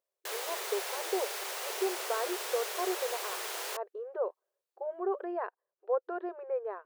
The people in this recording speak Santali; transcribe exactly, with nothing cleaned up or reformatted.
ᱤᱧᱟᱹᱜ ᱫᱚᱠᱟᱱ ᱨᱮ ᱢᱤᱫᱴᱟᱝ ᱵᱟᱹᱲᱤᱡ ᱴᱚᱴᱷᱟ ᱨᱮ ᱢᱮᱱᱟᱜᱼᱟ ᱟᱨ ᱤᱧ ᱫᱚ ᱠᱩᱢᱲᱩᱜ ᱨᱮᱭᱟᱜ ᱵᱚᱛᱚᱨ ᱨᱮ ᱢᱤᱱᱟᱹᱧᱟ ᱾